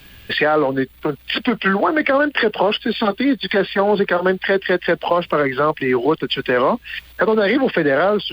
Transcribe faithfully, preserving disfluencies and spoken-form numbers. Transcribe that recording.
On est un petit peu plus loin, mais quand même très proche. Santé, éducation, c'est quand même très, très, très proche, par exemple, les routes, et cetera. Quand on arrive au fédéral,